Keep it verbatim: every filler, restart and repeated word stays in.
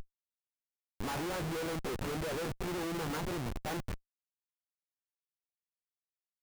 María dio la impresión de haber sido una madre distante.